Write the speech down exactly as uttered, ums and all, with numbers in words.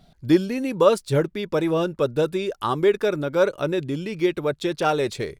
દિલ્હીની બસ ઝડપી પરિવહન પદ્ધતિ આંબેડકર નગર અને દિલ્હી ગેટ વચ્ચે ચાલે છે.